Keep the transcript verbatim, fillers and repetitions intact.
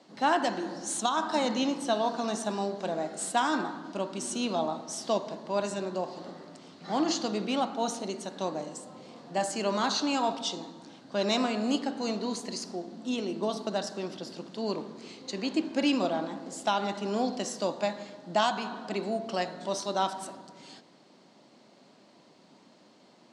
Kada bi svaka jedinica lokalne samouprave sama propisivala stope poreza na dohodak, ono što bi bila posljedica toga jest da siromašnije općine koje nemaju nikakvu industrijsku ili gospodarsku infrastrukturu će biti primorane stavljati nulte stope da bi privukle poslodavce.